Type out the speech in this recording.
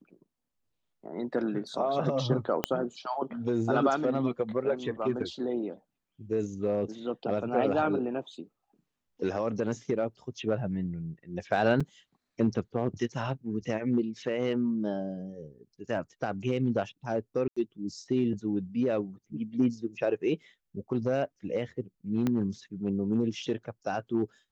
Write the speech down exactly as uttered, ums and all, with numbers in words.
يعني انت اللي صاحب اه الشركه او صاحب الشغل. انا بالظبط، بعمل فانا ليك بكبر لك فاهم، ما شركتك. بعملش ليا. بالظبط. بالظبط، على فانا فكره عايز الح- اعمل لنفسي. الحوار ده ناس كتير قوي بتاخدش بالها منه، ان إن فعلا انت بتقعد تتعب وتعمل، فاهم، آه، تتعب تتعب جامد عشان تحقق التارجت والسيلز وتبيع وتجيب ليدز ومش عارف ايه. وكل ده في الاخر مين المستفيد منه؟ مين الشركه بتاعته